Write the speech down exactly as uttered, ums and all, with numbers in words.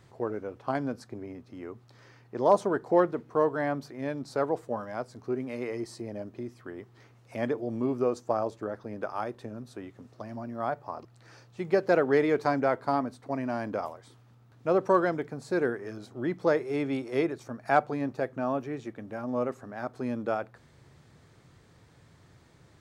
record it at a time that's convenient to you. It'll also record the programs in several formats, including A A C and M P three, and it will move those files directly into iTunes so you can play them on your iPod. So you can get that at radio time dot com. It's twenty-nine dollars. Another program to consider is Replay A V eight. It's from Applian Technologies. You can download it from applian dot com.